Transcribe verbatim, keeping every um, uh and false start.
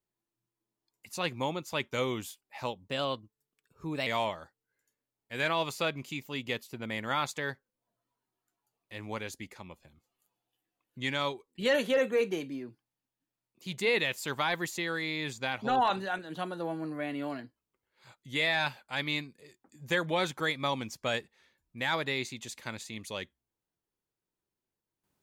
it's like moments like those help build who they are. And then all of a sudden, Keith Lee gets to the main roster, and what has become of him? You know, he had a, he had a great debut. He did at Survivor Series. That whole no, I'm, I'm I'm talking about the one with Randy Orton. Yeah, I mean, there was great moments, but nowadays he just kind of seems like